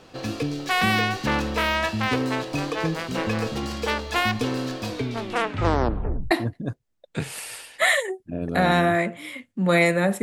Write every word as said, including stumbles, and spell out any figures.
Ay, bueno, ha